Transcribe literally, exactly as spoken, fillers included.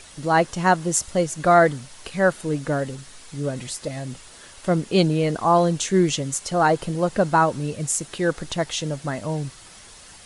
I'd like to have this place guarded, carefully guarded, you understand, from any and all intrusions till I can look about me and secure protection of my own.